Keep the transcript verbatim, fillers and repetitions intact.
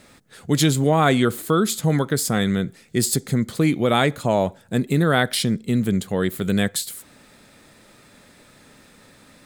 Which is why your first homework assignment is to complete what I call an interaction inventory for the next